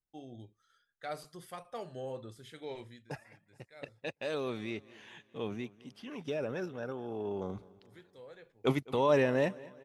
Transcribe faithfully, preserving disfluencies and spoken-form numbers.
o caso do Fatal Model. Você chegou a ouvir desse, desse caso? Eu ouvi, ouvi que time que era mesmo? Era o, O Vitória, pô. o Vitória, né?